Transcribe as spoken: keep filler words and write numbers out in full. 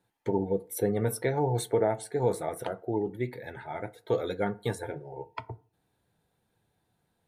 Průvodce německého hospodářského zázraku Ludwig Erhard to elegantně shrnul.